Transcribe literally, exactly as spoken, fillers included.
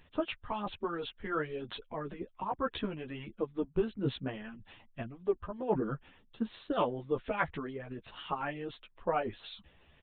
Such prosperous periods are the opportunity of the businessman and of the promoter to sell the factory at its highest price.